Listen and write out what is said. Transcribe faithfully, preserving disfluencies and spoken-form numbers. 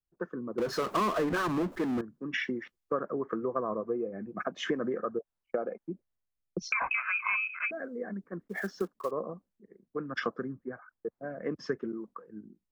حتى في المدرسة اه اي نعم ممكن ما نكونش شطار قوي في اللغة العربية، يعني ما حدش فينا بيقرا ده شعر اكيد، بس لا، يعني كان في حصة قراءة كنا شاطرين فيها، حتى امسك ال-